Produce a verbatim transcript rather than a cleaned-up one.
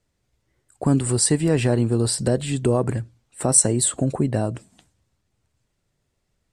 Quando você viajar em velocidade de dobra, faça isso com cuidado.